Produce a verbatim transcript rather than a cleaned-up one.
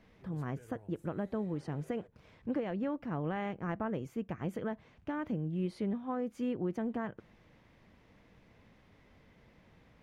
同埋失業率咧都會上升。咁佢又要求咧艾巴尼斯解釋咧家庭預算開支會增加。